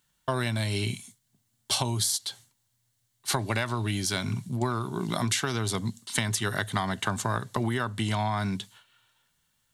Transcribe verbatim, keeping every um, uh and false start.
are in a post, for whatever reason, we're, I'm sure there's a fancier economic term for it, but we are beyond